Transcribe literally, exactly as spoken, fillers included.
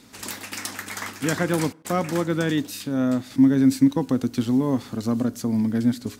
Я хотел бы поблагодарить магазин Синкоп. Это тяжело разобрать целый магазин, чтобы